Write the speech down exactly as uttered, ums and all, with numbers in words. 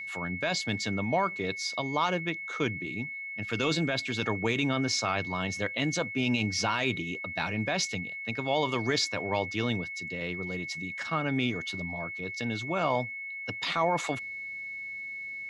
For investments in the markets, a lot of it could be. And for those investors that are waiting on the sidelines, there ends up being anxiety about investing it. Think of all of the risks that we're all dealing with today related to the economy or to the markets, and as well, the powerful